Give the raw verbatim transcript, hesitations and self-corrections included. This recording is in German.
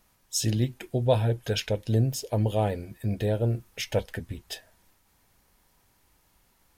Sie liegt oberhalb der Stadt Linz am Rhein in deren Stadtgebiet.